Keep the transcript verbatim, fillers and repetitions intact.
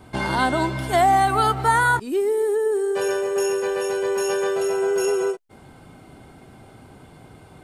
I don't care about you.